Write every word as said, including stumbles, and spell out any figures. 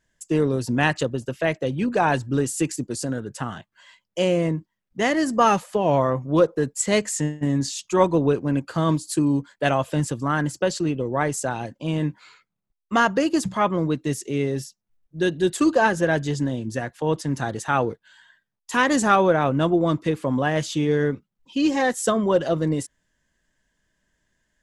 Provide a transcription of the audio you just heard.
Steelers matchup is the fact that you guys blitz sixty percent of the time. And that is by far what the Texans struggle with when it comes to that offensive line, especially the right side. And my biggest problem with this is the, the two guys that I just named, Zach Fulton, Tytus Howard. Tytus Howard, our number one pick from last year, he had somewhat of an